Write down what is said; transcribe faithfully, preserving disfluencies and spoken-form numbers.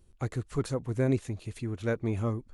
I could put up with anything if you would let me hope.